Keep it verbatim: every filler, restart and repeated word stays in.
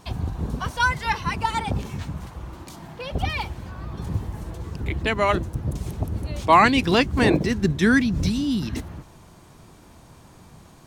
Sandra, I got it. Kick it. Kick the ball. Barney Glickman did the dirty deed.